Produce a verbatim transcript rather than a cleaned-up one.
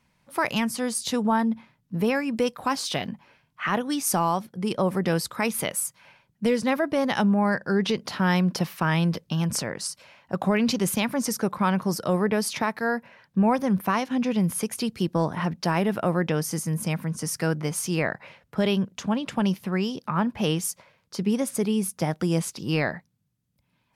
for answers to one very big question. How do we solve the overdose crisis? There's never been a more urgent time to find answers. According to the San Francisco Chronicle's overdose tracker, more than five hundred sixty people have died of overdoses in San Francisco this year, putting twenty twenty-three on pace to be the city's deadliest year.